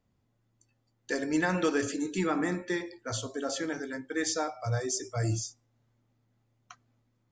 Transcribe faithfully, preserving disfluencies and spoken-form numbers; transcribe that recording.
terminando definitivamente las operaciones de la empresa para ese país.